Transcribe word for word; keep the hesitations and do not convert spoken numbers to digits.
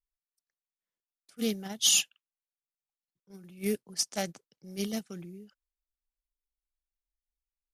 Tous les matchs ont lieu au stade Mella Völlur.